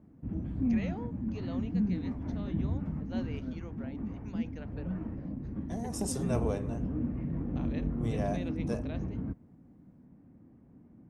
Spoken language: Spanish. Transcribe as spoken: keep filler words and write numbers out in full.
Creo que la única que había escuchado yo es la de Herobrine de Minecraft, pero... Esa es una buena. A ver, Mira, primero si te... encontraste.